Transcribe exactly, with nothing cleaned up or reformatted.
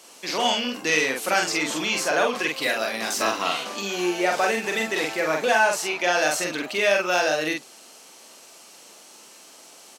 Ron de Francia y sumisa, la ultra izquierda viene a ser. Ajá. Y aparentemente la izquierda clásica, la centro izquierda, la derecha.